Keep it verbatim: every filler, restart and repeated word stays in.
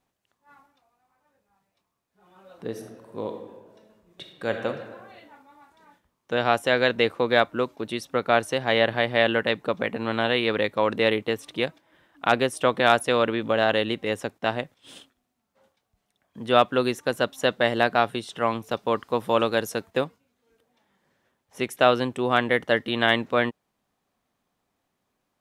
तो इसको ठीक करता हूँ। तो यहाँ से अगर देखोगे आप लोग कुछ इस प्रकार से higher high higher low type का पैटर्न बना रहा है। ये ब्रेकआउट दिया, रिटेस्ट किया, आगे स्टॉक यहाँ से और भी बड़ा रैली दे सकता है। जो आप लोग इसका सबसे पहला काफ़ी स्ट्रॉन्ग सपोर्ट को फॉलो कर सकते हो six thousand two hundred thirty nine point